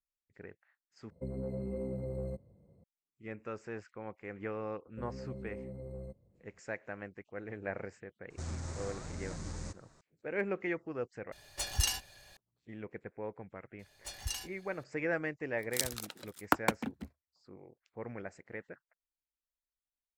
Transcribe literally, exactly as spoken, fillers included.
secreta. Su- Y entonces como que yo no supe exactamente cuál es la receta y, y todo lo que lleva, ¿no? Pero es lo que yo pude observar y lo que te puedo compartir. Y bueno, seguidamente le agregan lo que sea su, su fórmula secreta